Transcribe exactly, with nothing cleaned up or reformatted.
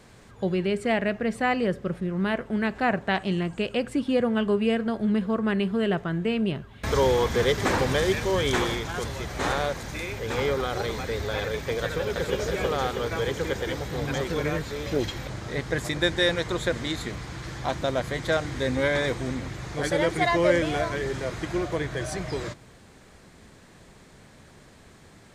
Obedece a represalias por firmar una carta en la que exigieron al gobierno un mejor manejo de la pandemia. Nuestro derecho como médico y solicitar en ello la, reinte la reintegración y que se expresen los derechos que tenemos como médicos. Es prescindente de nuestro servicio hasta la fecha de nueve de junio. No se le aplicó el, el artículo cuarenta y cinco.